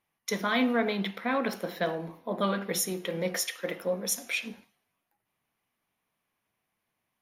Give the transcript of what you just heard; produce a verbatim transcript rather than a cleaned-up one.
Devine remained proud of the film, although it received a mixed critical reception.